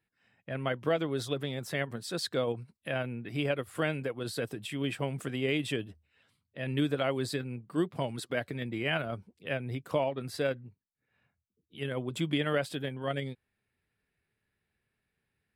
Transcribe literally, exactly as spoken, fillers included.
And my brother was living in San Francisco, and he had a friend that was at the Jewish Home for the Aged and knew that I was in group homes back in Indiana. And he called and said, you know, would you be interested in running